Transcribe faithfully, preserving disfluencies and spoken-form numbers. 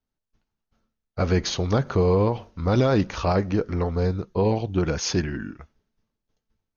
Avec son accord, Mala et Crag l'emmènent hors de la cellule.